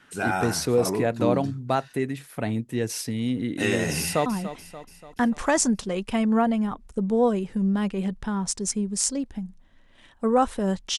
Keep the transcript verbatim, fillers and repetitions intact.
E Ah, pessoas que falou adoram tudo. bater de frente assim, e, e é só. É. And presently came running up the boy whom Maggie had passed as he was sleeping. A rougher,